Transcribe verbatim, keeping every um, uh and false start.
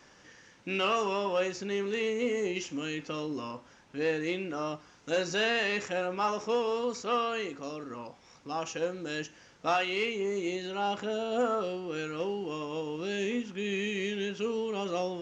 No esnim lishmoit Allah verinna lezecher malchus oy korro lashemesh vayi yizrachu vero veizgin esuras al